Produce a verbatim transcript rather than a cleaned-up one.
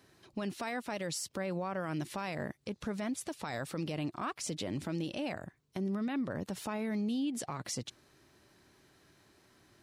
When firefighters spray water on the fire, it prevents the fire from getting oxygen from the air. And remember, the fire needs oxygen.